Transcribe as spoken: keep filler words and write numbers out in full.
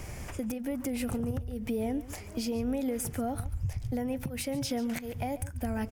Ce début de journée, eh bien, j'ai aimé le sport. L'année prochaine, j'aimerais être dans la